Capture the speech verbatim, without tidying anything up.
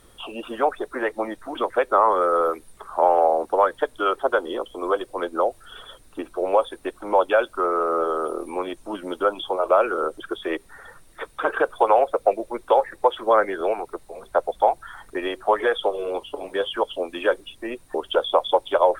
C'est une décision que j'ai prise avec mon épouse, en fait, hein, euh, en, pendant les fêtes de fin d'année, entre Noël et premier de l'an. Qui, pour moi, c'était primordial que mon épouse me donne son aval, euh, parce que c'est, c'est très très prenant, ça prend beaucoup de temps, je suis pas souvent à la maison, donc pour moi c'est important. Et les projets sont, sont bien sûr sont déjà listés, ça sortira au